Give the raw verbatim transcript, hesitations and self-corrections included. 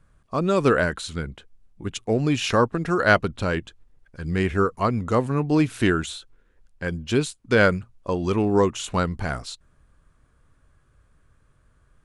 Another accident, which only sharpened her appetite and made her ungovernably fierce, and just then a little roach swam past.